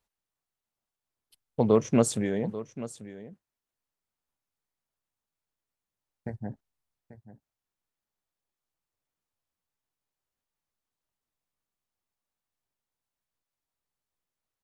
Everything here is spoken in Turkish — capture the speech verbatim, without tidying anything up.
Olur. Nasıl bir oyun? Olur. Nasıl bir oyun? Hı hı, hı hı.